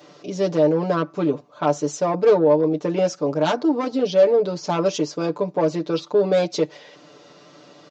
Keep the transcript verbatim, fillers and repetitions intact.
izvedeno u Napolju. Hasse se obreo u ovom italijanskom gradu, vođen željom da usavrši svoje kompozitorsko umeće.